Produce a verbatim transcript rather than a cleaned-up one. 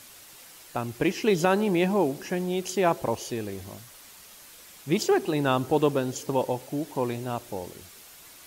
Tam prišli za ním jeho učeníci a prosili ho: Vysvetli nám podobenstvo o kúkoli na poli.